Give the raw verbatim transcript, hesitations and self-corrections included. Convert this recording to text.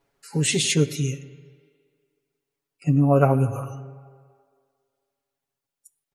कोशिश होती है कि मैं और आगे बढ़ूं।